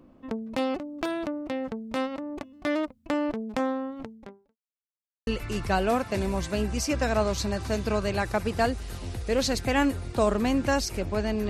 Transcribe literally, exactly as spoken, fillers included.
Y calor, tenemos veintisiete grados en el centro de la capital, pero se esperan tormentas que pueden